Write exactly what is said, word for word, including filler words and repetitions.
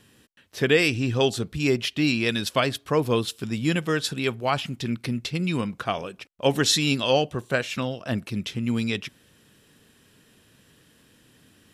Today, he holds a P H D and is vice provost for the University of Washington Continuum College, overseeing all professional and continuing education.